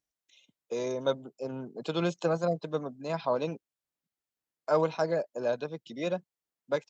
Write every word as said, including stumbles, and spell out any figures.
آآ مب الTo do list مثلًا بتبقى مبنية حوالين أول حاجة الأهداف الكبيرة، باكتب